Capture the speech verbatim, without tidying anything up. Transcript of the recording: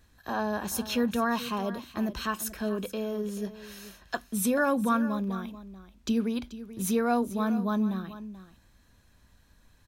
Uh, a secure door ahead, and the passcode is uh, zero one one nine. Do you read? zero one one nine.